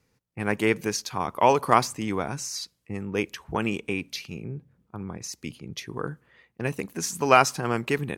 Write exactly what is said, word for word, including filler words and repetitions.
And I gave this talk all across the U S in late twenty eighteen on my speaking tour. And I think this is the last time I'm giving it.